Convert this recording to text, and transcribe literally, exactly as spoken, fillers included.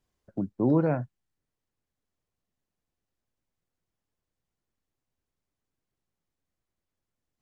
cultura.